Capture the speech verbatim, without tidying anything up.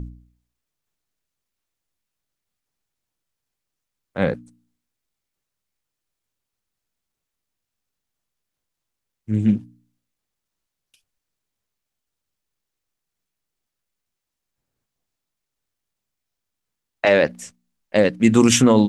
Evet. Hı hı. Evet. Evet, bir duruşun